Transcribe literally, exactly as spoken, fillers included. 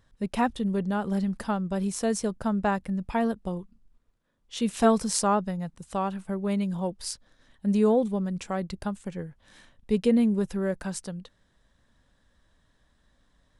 The captain would not let him come, but he says he'll come back in the pilot boat." She fell to sobbing at the thought of her waning hopes, and the old woman tried to comfort her, beginning with her accustomed